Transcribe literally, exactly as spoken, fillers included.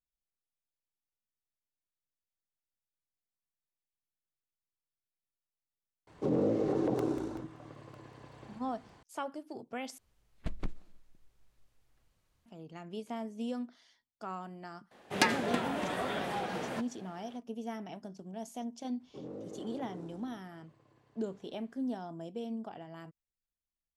Đúng rồi, sau cái vụ Brexit phải làm visa riêng. Còn à, nếu mà đi các nước châu Âu thì như chị nói ấy, là cái visa mà em cần dùng là Schengen, thì chị nghĩ là nếu mà được thì em cứ nhờ mấy bên gọi là làm